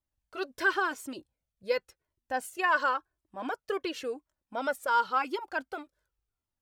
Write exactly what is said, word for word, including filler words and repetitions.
क्रुद्धः अस्मि यत् तस्याः मम त्रुटिषु मम साहाय्यं कर्तुं